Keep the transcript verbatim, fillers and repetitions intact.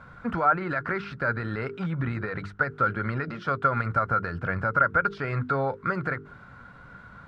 La crescita delle ibride rispetto al duemiladiciotto è aumentata del trentatré per cento, mentre